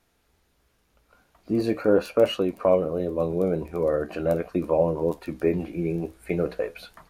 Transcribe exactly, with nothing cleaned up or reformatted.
These occur especially prominently among women who are genetically vulnerable to binge eating phenotypes.